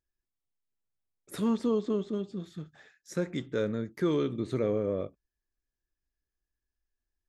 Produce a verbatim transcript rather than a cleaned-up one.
そうそうそうそうそうそう。さっき言ったあの今日の空は